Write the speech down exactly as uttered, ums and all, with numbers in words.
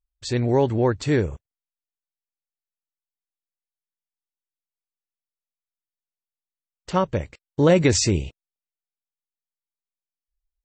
in World War Two. Legacy.